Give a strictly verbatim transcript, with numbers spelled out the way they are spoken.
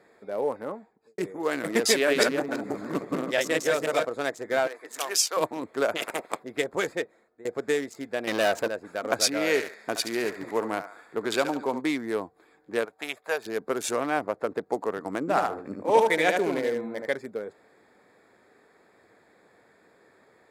De a vos, ¿no? Y bueno, y así hay... y así hay otras personas execrables que son. Que son, claro. Y que después, después te visitan en la sala Citarrosa. Así es, vez. así es, y forma lo que se llama un convivio de artistas y de personas bastante poco recomendables. O generaste un, un ejército de eso.